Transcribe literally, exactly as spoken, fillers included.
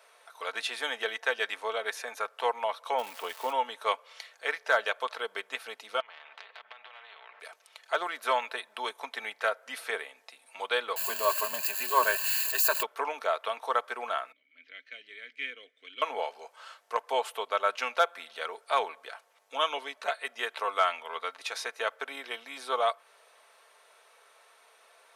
Con la decisione di Alitalia di volare senza tornaconto economico, Air potrebbe definitivamente abbandonare Olbia. All'orizzonte due continuità differenti. Un modello, quello attualmente in vigore, è stato prolungato ancora per un anno, mentre a Cagliari e Alghero quello nuovo, proposto dalla Giunta Pigliaro a Olbia. Una novità è dietro l'angolo. Dal diciassette aprile l'isola